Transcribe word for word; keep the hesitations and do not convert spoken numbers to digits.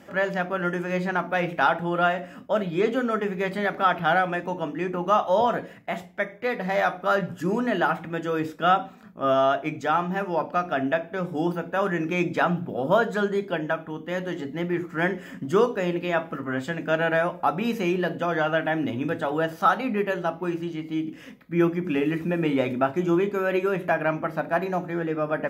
अप्रैल से आपका नोटिफिकेशन आपका स्टार्ट हो रहा है और ये जो नोटिफिकेशन आपका अठारह मई को कंप्लीट होगा और एक्सपेक्टेड है आपका जून लास्ट में जो इसका एग्जाम है वो आपका कंडक्ट हो सकता है और इनके एग्जाम बहुत जल्दी कंडक्ट होते हैं। तो जितने भी स्टूडेंट जो कहीं ना कहीं आप प्रिपरेशन कर रहे हो अभी से ही लग जाओ, ज़्यादा टाइम नहीं बचा हुआ है। सारी डिटेल्स आपको इसी चीज़ पीओ की प्लेलिस्ट में मिल जाएगी। बाकी जो भी क्वेरी हो इंस्टाग्राम पर सरकारी नौकरी वाले बाबा